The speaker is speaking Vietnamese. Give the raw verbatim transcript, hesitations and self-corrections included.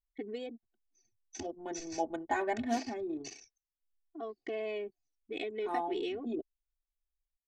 thành viên. Một mình một mình tao gánh hết hay gì? Ok, để em lên phát Không, biểu. ví dụ